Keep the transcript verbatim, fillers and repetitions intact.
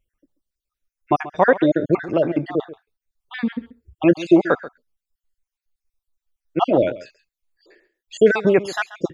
my partner wouldn't let me do it. And it doesn't work. Now what? Should I be accepted